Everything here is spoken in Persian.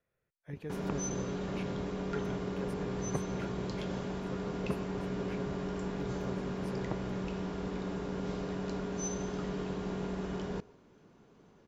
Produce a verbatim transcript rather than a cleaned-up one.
اگه کسی تازه وارد باشه یا تنها کسی که نمی‌شناسه باشه